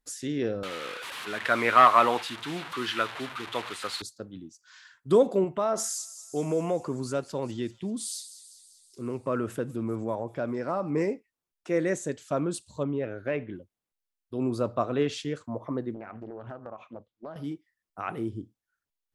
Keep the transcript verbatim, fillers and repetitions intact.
C'est, heu La caméra ralentit tout, que je la coupe le temps que ça se stabilise. Donc on passe au moment que vous attendiez tous, non pas le fait de me voir en caméra, mais quelle est cette fameuse première règle dont nous a parlé Cheikh Mohammed ibn Abdel Wahhab rahmatullahi alayhi.